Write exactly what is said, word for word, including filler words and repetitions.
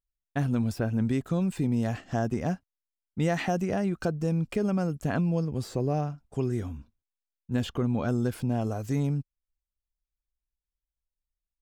أهلا وسهلا بكم في مياه هادئة. مياه هادئة يقدم كلمة التأمل والصلاة كل يوم. نشكر مؤلفنا العظيم